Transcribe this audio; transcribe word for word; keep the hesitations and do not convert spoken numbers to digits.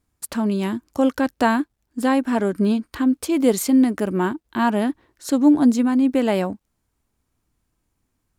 थावनिया क'लकाता, जाय भारतनि थामथि देरसिन नोगोरमा आरो सुबुं अनजिमानि बेलायाव।